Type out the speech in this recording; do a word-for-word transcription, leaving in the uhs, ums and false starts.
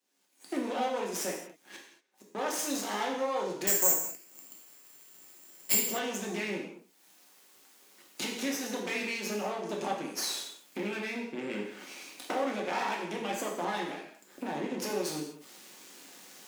Oh, wait a second. Russ's eye roll is different. He plays the game. He kisses the babies and hugs the puppies. You know what I mean? Mm-hmm. I would have been, ah, I can get myself behind that. No, he can tell us